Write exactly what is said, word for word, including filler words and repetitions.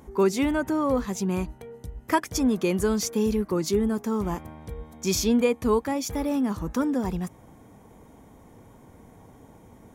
五重塔をはじめ各地に現存している五重塔は地震で倒壊した例がほとんどあります。